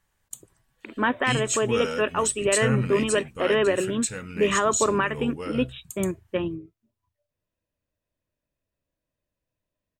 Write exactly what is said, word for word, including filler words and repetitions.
Más tarde fue director auxiliar del Museo Universitario de Berlín, dejado por Martin Lichtenstein.